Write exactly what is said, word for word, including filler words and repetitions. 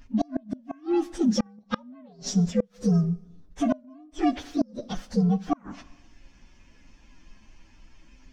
They were designed to join admiration to esteem, to the learn to exceed esteem itself.